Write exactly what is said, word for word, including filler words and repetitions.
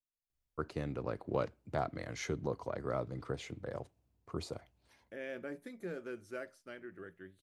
akin to like what Batman should look like rather than Christian Bale per se. And I think uh, the Zack Snyder director,